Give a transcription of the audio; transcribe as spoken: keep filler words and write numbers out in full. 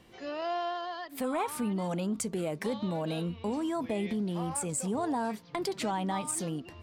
Good For every morning to be a good morning, all your baby needs is your love and a dry night's sleep.